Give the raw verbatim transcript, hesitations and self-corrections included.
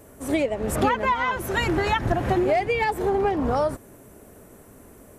صغيره مسكينه هذا صغير بيقرا يا دي اصغر منه.